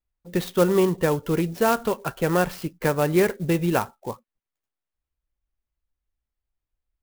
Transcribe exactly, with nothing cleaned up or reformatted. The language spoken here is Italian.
testualmente autorizzato a chiamarsi Cavalier Bevilacqua.